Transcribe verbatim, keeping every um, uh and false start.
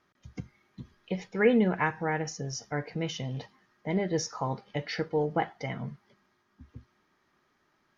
If three new apparatuses are commissioned, then it is called a triple wet-down.